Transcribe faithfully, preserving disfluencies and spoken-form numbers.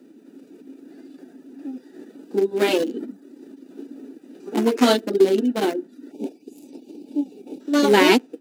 Gray. And the color for Ladybug. Black.